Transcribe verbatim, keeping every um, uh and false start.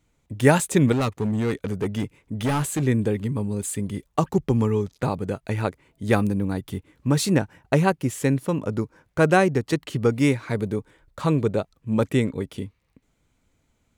ꯒ꯭ꯌꯥꯁ ꯊꯤꯟꯕ ꯂꯥꯛꯄ ꯃꯤꯑꯣꯏ ꯑꯗꯨꯗꯒꯤ ꯒ꯭ꯌꯥꯁ ꯁꯤꯂꯤꯟꯗꯔꯒꯤ ꯃꯃꯜꯁꯤꯡꯒꯤ ꯑꯀꯨꯞꯄ ꯃꯔꯣꯜ ꯇꯥꯕꯗ ꯑꯩꯍꯥꯛ ꯌꯥꯝꯅ ꯅꯨꯡꯉꯥꯏꯈꯤ ꯫ ꯃꯁꯤꯅ ꯑꯩꯍꯥꯛꯀꯤ ꯁꯦꯟꯐꯝ ꯑꯗꯨ ꯀꯗꯥꯏꯗ ꯆꯠꯈꯤꯕꯒꯦ ꯍꯥꯏꯕꯗꯨ ꯈꯪꯕꯗ ꯃꯇꯦꯡ ꯑꯣꯏꯈꯤ ꯫